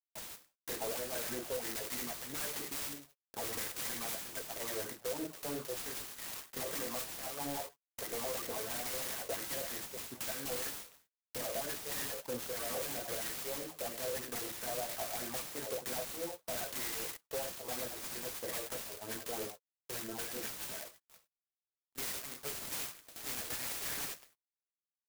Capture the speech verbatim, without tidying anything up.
se valora el uso de invertir más en marketing, o invertir más en desarrollo de mi producto. Entonces, creo que lo más sano que podemos recomendarle a cualquiera que esté escuchando es tratar de ser conservador en la planeación, tratar de realizarla al más corto plazo para que puedas tomar las decisiones correctas al momento en el momento necesario.